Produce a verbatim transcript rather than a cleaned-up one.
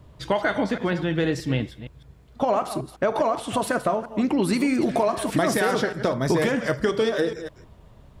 Qual que é a consequência do envelhecimento? Colapso. É o colapso societal. Inclusive o colapso financeiro. Mas você acha... Então, mas é, é porque eu tô... É,